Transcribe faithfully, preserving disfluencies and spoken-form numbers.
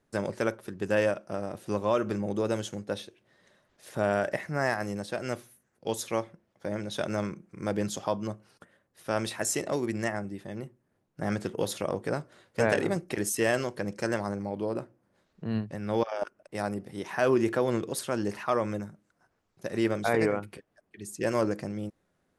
زي ما قلت لك في البداية، آه، في الغرب الموضوع ده مش منتشر. فاحنا يعني نشأنا في أسرة، فاهم، نشأنا ما بين صحابنا، فمش حاسين قوي بالنعم دي، فاهمني، نعمة الأسرة أو كده. كان تقريبا فاهم. كريستيانو كان يتكلم عن الموضوع ده، امم. إن هو يعني بيحاول يكون الأسرة اللي اتحرم منها. تقريبا مش فاكر ايوه. كان كريستيانو ولا كان مين.